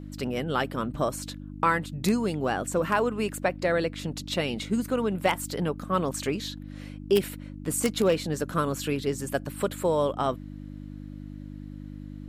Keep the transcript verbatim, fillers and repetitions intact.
in, like An Post, aren't doing well. So how would we expect dereliction to change? Who's going to invest in O'Connell Street if the situation is O'Connell Street is, is that the footfall of